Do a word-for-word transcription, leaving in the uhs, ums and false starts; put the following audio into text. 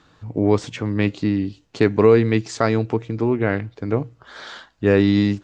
O osso tipo, meio que quebrou e meio que saiu um pouquinho do lugar, entendeu? E aí